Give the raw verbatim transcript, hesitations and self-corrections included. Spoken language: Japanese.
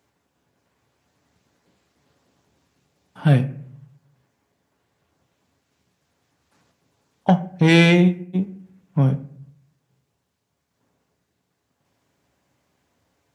はい。あ、へえ。はい。